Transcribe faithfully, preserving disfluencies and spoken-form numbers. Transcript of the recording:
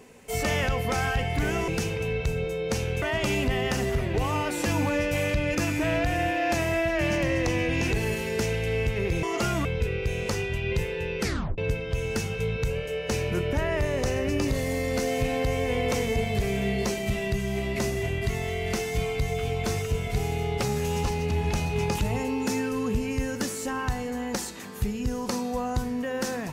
Feel the wonder